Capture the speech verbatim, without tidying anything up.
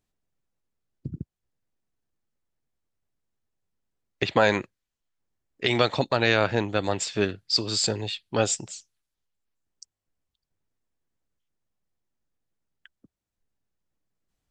Ich meine, irgendwann kommt man ja hin, wenn man es will. So ist es ja nicht, meistens.